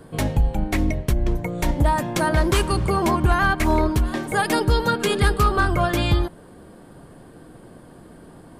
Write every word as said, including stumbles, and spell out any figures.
Dat kala ndi ko kumudwapon zagang kumapidang kumangolil